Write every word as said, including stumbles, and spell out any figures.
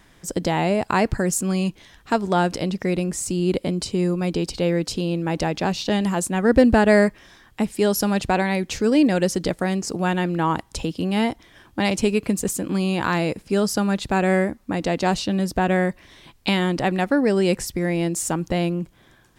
a day. I personally have loved integrating seed into my day-to-day routine. My digestion has never been better. I feel so much better, and I truly notice a difference when I'm not taking it. When I take it consistently, I feel so much better. My digestion is better, and I've never really experienced something